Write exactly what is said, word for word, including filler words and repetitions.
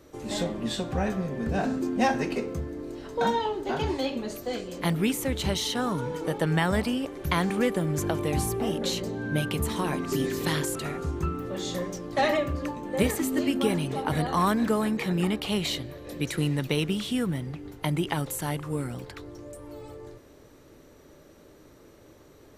You, so, you surprised me with that. Yeah, they can. Well, uh, they can uh, make mistakes. And research has shown that the melody and rhythms of their speech make its heart beat faster. For sure. This is the beginning of an ongoing communication between the baby human and the outside world.